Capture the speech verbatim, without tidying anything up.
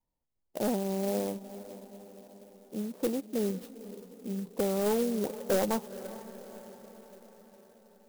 Eh, infelizmente. Então, é uma